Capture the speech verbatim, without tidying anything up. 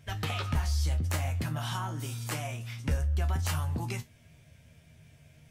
다시 back I'm a holiday 느껴봐 천국의